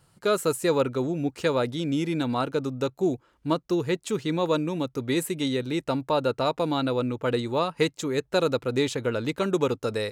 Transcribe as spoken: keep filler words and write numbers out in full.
ಆರ್ಕ್ಟಿಕಾ ಸಸ್ಯವರ್ಗವು ಮುಖ್ಯವಾಗಿ ನೀರಿನ ಮಾರ್ಗದುದ್ದಕ್ಕೂ ಮತ್ತು ಹೆಚ್ಚು ಹಿಮವನ್ನು ಮತ್ತು ಬೇಸಿಗೆಯಲ್ಲಿ ತಂಪಾದ ತಾಪಮಾನವನ್ನು ಪಡೆಯುವ ಹೆಚ್ಚು ಎತ್ತರದ ಪ್ರದೇಶಗಳಲ್ಲಿ ಕಂಡುಬರುತ್ತದೆ.